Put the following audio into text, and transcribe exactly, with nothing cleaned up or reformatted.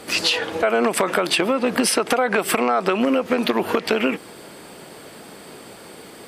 care nu fac altceva decât să tragă frâna de mână pentru hotărâri